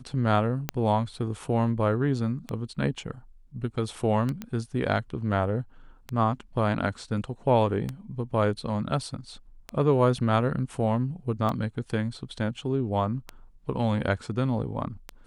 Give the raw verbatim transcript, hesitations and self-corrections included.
to matter belongs to the form by reason of its nature, because form is the act of matter, not by an accidental quality, but by its own essence. Otherwise matter and form would not make a thing substantially one, but only accidentally one.